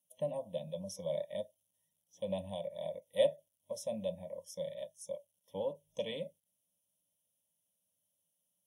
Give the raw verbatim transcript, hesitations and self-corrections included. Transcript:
den av den, det måste vara ett. Så den här är ett och sen den här också är ett. Så två, tre.